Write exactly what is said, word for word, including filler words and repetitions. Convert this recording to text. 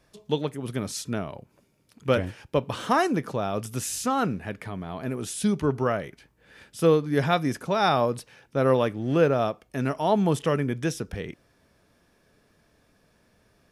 looked like it was going to snow. But okay. but behind the clouds, the sun had come out, and it was super bright. So you have these clouds that are like lit up, and they're almost starting to dissipate.